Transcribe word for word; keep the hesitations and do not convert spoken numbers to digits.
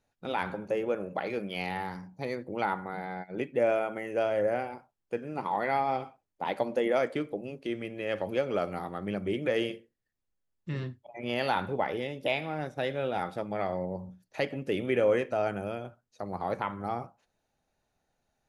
Nó làm công ty bên quận bảy gần nhà, thấy cũng làm uh, leader manager rồi đó. Tính hỏi nó, tại công ty đó trước cũng kêu Min phỏng vấn một lần rồi mà Min làm biến đi. Ừ. Nghe làm thứ bảy ấy, chán quá, thấy nó làm xong bắt đầu thấy cũng tiện video editor nữa, xong rồi hỏi thăm nó.